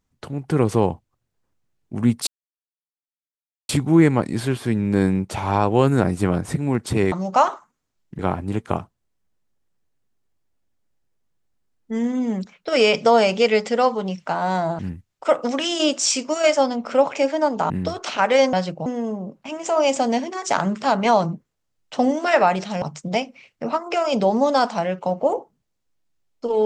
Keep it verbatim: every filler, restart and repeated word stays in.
통틀어서 우리 지- 지구에만 있을 수 있는 자원은 아니지만 생물체가 나무가? 아닐까. 음, 또 얘, 너 얘기를 들어보니까, 음, 그, 우리 지구에서는 그렇게 흔한다. 음, 또 다른, 가지고, 음, 행성에서는 흔하지 않다면, 정말 말이 다를 것 같은데? 환경이 너무나 다를 거고, 또